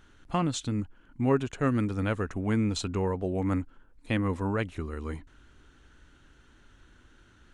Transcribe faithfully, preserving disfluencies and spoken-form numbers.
Poniston, more determined than ever to win this adorable woman, came over regularly.